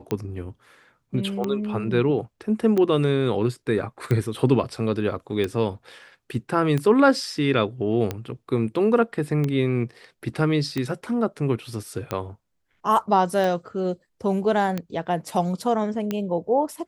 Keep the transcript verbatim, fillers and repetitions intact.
거든요. 근데 저는 음, 반대로 텐텐보다는 어렸을 때 약국에서 저도 마찬가지로 약국에서 비타민 솔라씨라고 조금 동그랗게 생긴 비타민 C 사탕 같은 걸 줬었어요. 아, 맞아요. 그 동그란 약간 정처럼 생긴 거고